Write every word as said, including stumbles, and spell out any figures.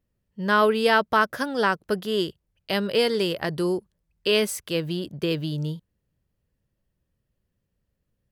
ꯅꯥꯎꯔꯤꯌꯥ ꯄꯥꯈꯪ ꯂꯥꯛꯄꯒꯤ M L A ꯑꯗꯨ ꯑꯦꯁ ꯀꯦꯕꯤ ꯗꯦꯕꯤꯅꯤ꯫